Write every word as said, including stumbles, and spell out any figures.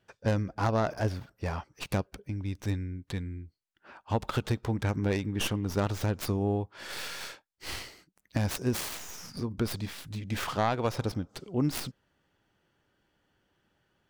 Ähm, aber, also, ja, ich glaube, irgendwie den, den Hauptkritikpunkt haben wir irgendwie schon gesagt, ist halt so, es ist so ein bisschen die, die, die Frage, was hat das mit uns zu